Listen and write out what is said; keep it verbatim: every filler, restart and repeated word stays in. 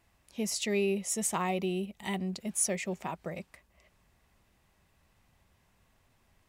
history, society, and its social fabric.